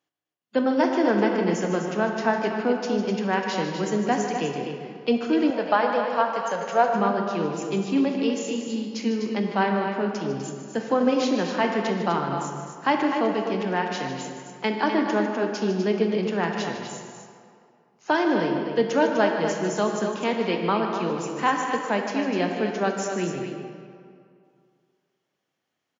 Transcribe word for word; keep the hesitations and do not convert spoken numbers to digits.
The molecular mechanism of drug-target protein interaction was investigated, including the binding pockets of drug molecules in human A C E two and viral proteins, the formation of hydrogen bonds, hydrophobic interactions, and other drug-protein ligand interactions. Finally, the drug likeness results of candidate molecules passed the criteria for drug screening.